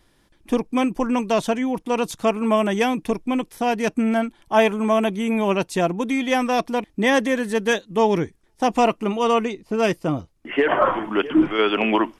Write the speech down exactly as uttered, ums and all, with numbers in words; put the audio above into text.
Türkmen pulunyň daşary ýurtlara çykarylmagyna, ýa-ni türkmen ykdysadyýatynyň aýrylmagyna giň bolatýar. Bu diýilýän zatlar näme derejede dogry? Saparklym, olaly siz aýtsaňyz. Her döwletin özüniň